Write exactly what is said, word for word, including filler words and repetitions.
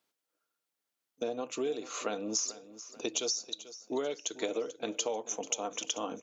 They're not really friends, they just work together and talk from time to time.